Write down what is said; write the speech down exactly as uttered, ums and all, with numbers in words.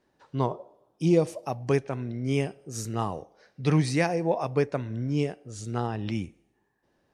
Но Иов об этом не знал. Друзья его об этом не знали.